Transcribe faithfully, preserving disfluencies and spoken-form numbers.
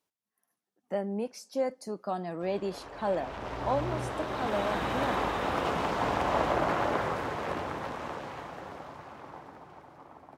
The mixture took on a reddish color, almost the color of blood.